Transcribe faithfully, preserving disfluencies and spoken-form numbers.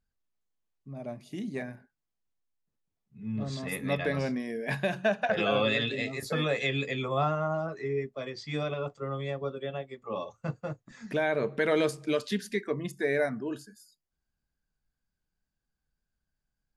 Naranjilla. No, no sé, no, no tengo ni idea. Pero el, el, no eso sé. es lo, el, el lo más eh, parecido a la gastronomía ecuatoriana que he probado. Claro, pero los, los chips que comiste eran dulces.